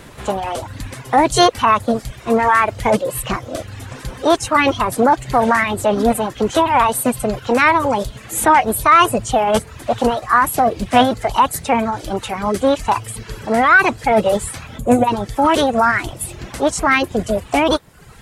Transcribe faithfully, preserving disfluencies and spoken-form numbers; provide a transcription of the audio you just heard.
area, O G Packing, and Marotta Produce Company. Each one has multiple lines that are using a computerized system that can not only sort and size the cherries, but can also grade for external and internal defects. The Marotta Produce is running forty lines. Each line can do thirty